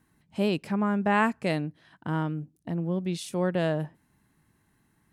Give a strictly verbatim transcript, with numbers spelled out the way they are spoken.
hey, come on back and um, and we'll be sure to